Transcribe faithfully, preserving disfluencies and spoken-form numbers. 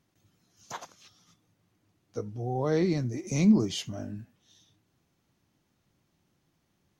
The Boy and the Englishman.